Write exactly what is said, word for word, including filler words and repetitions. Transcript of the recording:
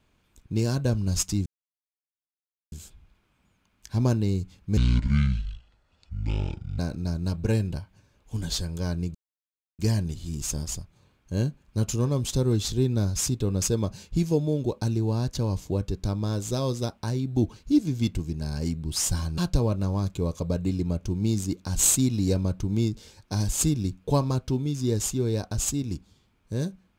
Ni Adam na Steve. Ama ni Mary na, na, na, na Brenda. Unashangaa ni gani hii sasa? Eh? Na tunaona mstari wa ishirini na sita unasema, hivyo Mungu aliwaacha wafuate tamaa zao za aibu. Hivi vitu vina aibu sana. Hata wanawake wakabadili matumizi asili ya matumizi asili kwa matumizi yasiyo ya asili. Eh?